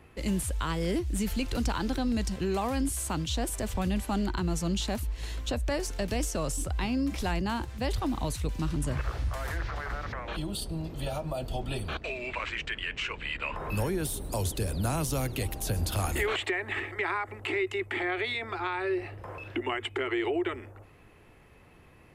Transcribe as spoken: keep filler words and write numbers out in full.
ins All. Sie fliegt unter anderem mit Lawrence Sanchez, der Freundin von Amazon-Chef Jeff Bezos. Ein kleiner Weltraumausflug machen sie. Houston, wir haben ein Problem. Oh, was ist denn jetzt schon wieder? Neues aus der NASA-Gag-Zentrale. Houston, wir haben Katy Perry im All. Du meinst Perry Roden?